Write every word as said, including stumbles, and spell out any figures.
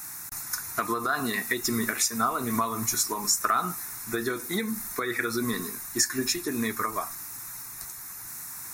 Обладание этими арсеналами малым числом стран дает им, по их разумению, исключительные права.